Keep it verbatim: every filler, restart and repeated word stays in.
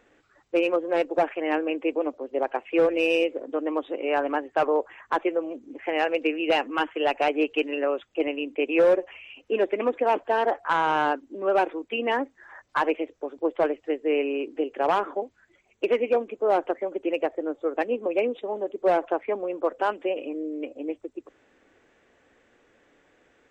Venimos de una época generalmente, bueno, pues de vacaciones, donde hemos eh, además estado haciendo generalmente vida más en la calle que en los que en el interior, y nos tenemos que adaptar a nuevas rutinas, a veces, por supuesto, al estrés del, del trabajo. Ese sería un tipo de adaptación que tiene que hacer nuestro organismo. Y hay un segundo tipo de adaptación muy importante en, en este tipo